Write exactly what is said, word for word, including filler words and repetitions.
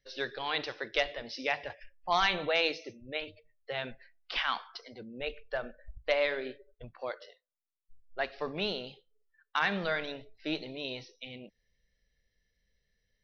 Because you're going to forget them. So you have to find ways to make them count and to make them very important. Like for me, I'm learning Vietnamese in